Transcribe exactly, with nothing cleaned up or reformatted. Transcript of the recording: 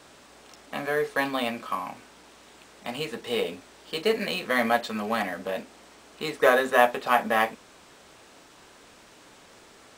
and very friendly and calm. And he's a pig. He didn't eat very much in the winter, but he's got his appetite back.